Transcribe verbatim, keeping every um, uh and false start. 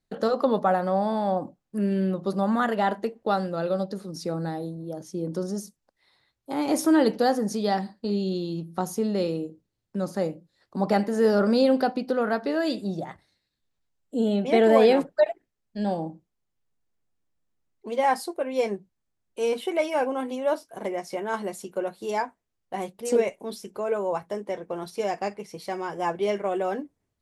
todo como para no, mm, pues no amargarte cuando algo no te funciona y así. Entonces, eh, es una lectura sencilla y fácil de, no sé, como que antes de dormir un capítulo rápido y, y ya. Y, Mira pero qué de ahí en bueno. fuera, no. Mirá, súper bien. Eh, yo he leído algunos libros relacionados a la psicología. Las Sí. escribe un psicólogo bastante reconocido de acá que se llama Gabriel Rolón.